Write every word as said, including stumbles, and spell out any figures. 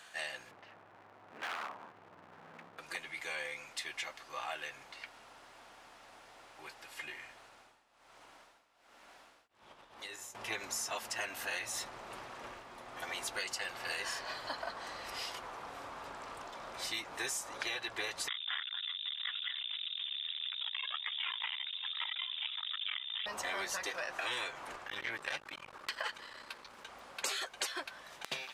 And now I'm going to be going to a tropical island with the flu. Is Kim's soft tan face. I mean spray tan face. She, this, yeah, the bitch. Into contact with. Oh, and who would that be?